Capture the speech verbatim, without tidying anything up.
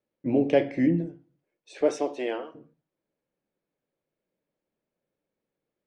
Moncacune, soixante et un,